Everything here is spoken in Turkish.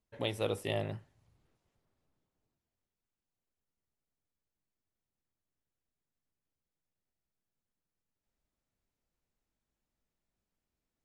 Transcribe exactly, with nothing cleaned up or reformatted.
Mayıs arası yani.